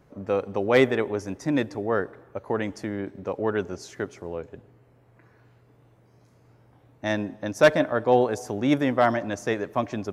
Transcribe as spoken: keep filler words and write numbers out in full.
the, the way that it was intended to work according to the order the scripts were loaded. And, and second, our goal is to leave the environment in a state that functions